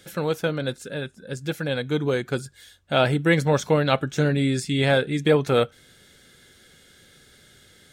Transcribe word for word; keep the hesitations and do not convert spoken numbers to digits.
different with him, and it's it's, it's different in a good way because uh, he brings more scoring opportunities. He has he's be able to